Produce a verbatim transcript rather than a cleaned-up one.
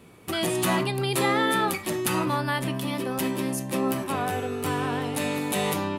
It's dragging me down. Come on, light the candle in this boy.